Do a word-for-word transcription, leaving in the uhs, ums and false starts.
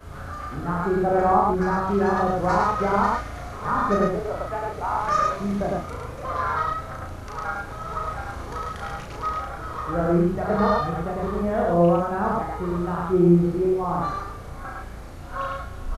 Inaki cut it off. Inaki on a drop shot. After the hit of second time. Ready, second up. Second in here. All run out. Back to Inaki. Game one.